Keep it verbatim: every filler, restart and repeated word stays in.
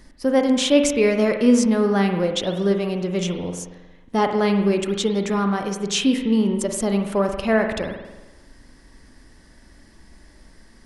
So that in Shakespeare there is no language of living individuals, that language which in the drama is the chief means of setting forth character.